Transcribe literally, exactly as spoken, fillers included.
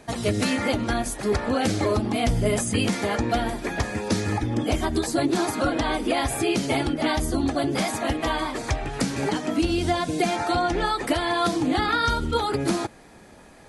Te pide más, tu cuerpo necesita paz. Deja tus sueños volar y así tendrás un buen despertar. La vida te coloca una oportunidad.